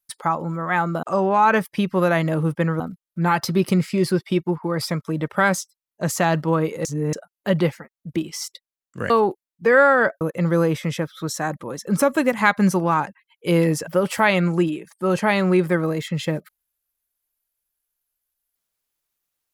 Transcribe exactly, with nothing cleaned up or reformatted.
problem around them. A lot of people that I know who've been, not to be confused with people who are simply depressed, a sad boy is a different beast. Right. So there are in relationships with sad boys, and something that happens a lot is they'll try and leave. They'll try and leave the relationship.